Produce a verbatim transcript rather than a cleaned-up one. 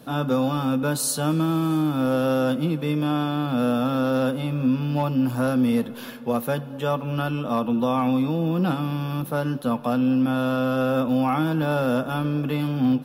أبواب السماء بماء منهمر وفجرنا الأرض عيونا فالتقى الماء على أمر